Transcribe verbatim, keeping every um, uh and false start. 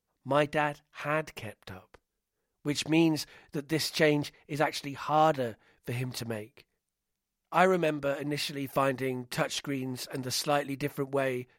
my dad had kept up, which means that this change is actually harder for him to make. I remember initially finding touchscreens and the slightly different way